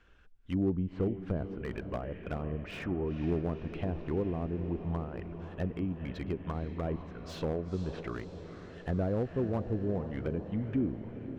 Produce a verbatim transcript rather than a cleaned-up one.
You will be so fascinated by it that I am sure you will want to cast your lot in with mine and aid me to get my rights and solve the mystery. And I also want to warn you that if you do,